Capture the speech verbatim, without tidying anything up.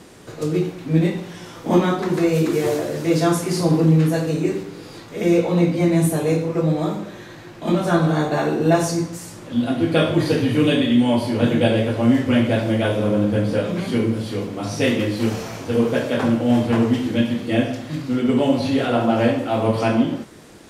huit minutes. On a trouvé euh, des gens qui sont venus nous accueillir et on est bien installés pour le moment. On attendra la suite. En tout cas, pour cette journée de dimanche sur Radio Gala quatre-vingt-huit point quatre mégahertz sur, sur Marseille, bien sûr, zéro quatre quatre-vingt-onze zéro huit vingt-huit quinze. Nous le devons aussi à la marraine, à votre ami.